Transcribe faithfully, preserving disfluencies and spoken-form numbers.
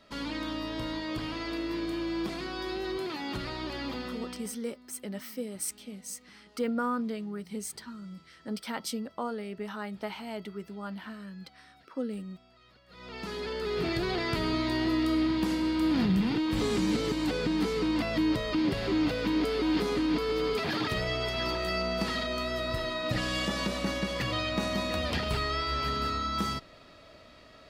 Caught his lips in a fierce kiss, demanding with his tongue, and catching Ollie behind the head with one hand, pulling.